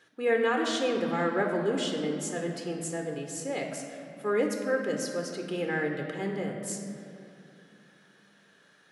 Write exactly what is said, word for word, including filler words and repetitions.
We are not ashamed of our revolution in seventeen seventy-six, for its purpose was to gain our independence.